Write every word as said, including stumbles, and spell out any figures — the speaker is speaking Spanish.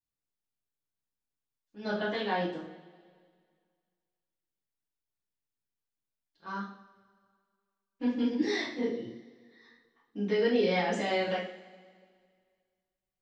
No tan delgadito. Ah. No tengo ni idea, o sea, de verdad.